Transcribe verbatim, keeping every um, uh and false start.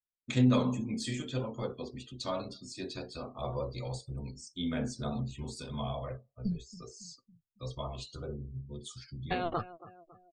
Kinder- und Jugendpsychotherapeut, was mich total interessiert hätte, aber die Ausbildung ist immens lang und ich musste immer arbeiten. Also ich, das, das war nicht drin, nur zu studieren. Ja.